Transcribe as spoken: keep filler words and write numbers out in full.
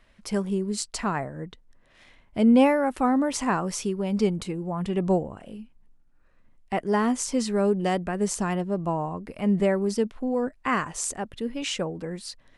till he was tired, and ne'er a farmer's house he went into wanted a boy. At last his road led by the side of a bog, and there was a poor ass up to his shoulders,